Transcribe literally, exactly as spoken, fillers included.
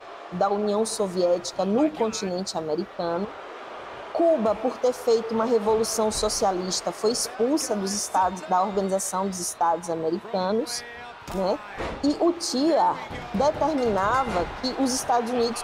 da União Soviética no continente americano. Cuba, por ter feito uma revolução socialista, foi expulsa dos estados, da Organização dos Estados Americanos, né? E o T I A R determinava que os Estados Unidos